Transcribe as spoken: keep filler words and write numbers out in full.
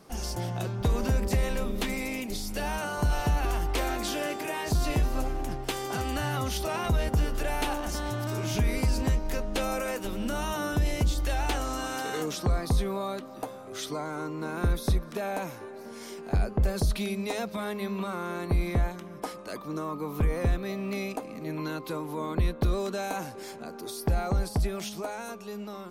Оттуда, где любви не стало. Как же красиво она ушла в этот раз, в ту жизнь, о которой давно мечтала. Ты ушла сегодня, ушла навсегда, от тоски непонимания. Так много времени, ни на того, ни туда, от усталости ушла длиной.